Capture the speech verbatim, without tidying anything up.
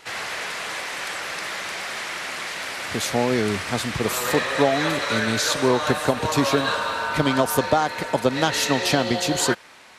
Chris Hoy, who hasn't put a foot wrong in this World Cup competition, coming off the back of the national championships.